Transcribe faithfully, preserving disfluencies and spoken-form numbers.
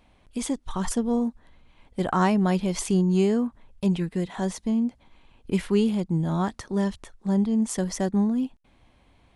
Is it possible that I might have seen you and your good husband if we had not left London so suddenly?